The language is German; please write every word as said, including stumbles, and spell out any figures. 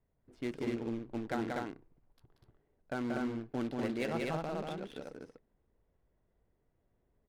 zielt um, um, um Gang. Gang. Ähm, und, und der Lehrervater, das ist